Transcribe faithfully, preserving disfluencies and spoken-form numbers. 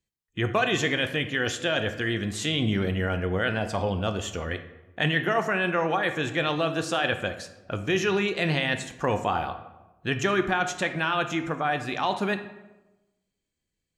Your buddies are going to think you're a stud if they're even seeing you in your underwear, and that's a whole nother story. And your girlfriend and or wife is going to love the side effects, a visually enhanced profile. The Joey Pouch technology provides the ultimate